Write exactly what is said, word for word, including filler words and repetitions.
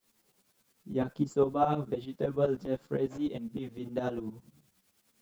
Yaki Soba, Vegetable Jalfrezi and Beef Vindaloo.